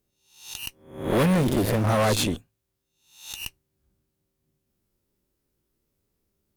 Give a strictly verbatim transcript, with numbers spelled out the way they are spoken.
Wannan keken hawa ce.